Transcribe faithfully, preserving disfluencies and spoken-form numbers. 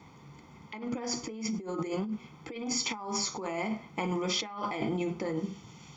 Empress Place Building, Prince Charles Square and Rochelle at Newton.